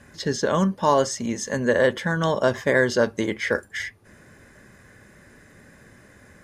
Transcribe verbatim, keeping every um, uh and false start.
his own policies in the internal affairs of the church.